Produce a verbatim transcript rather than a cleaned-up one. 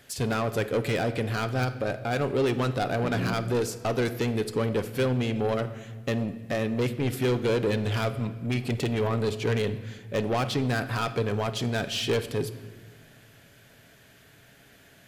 So now it's like, okay, I can have that, but I don't really want that. I want to have this other thing that's going to fill me more and and make me feel good and have me continue on this journey. And, and watching that happen and watching that shift has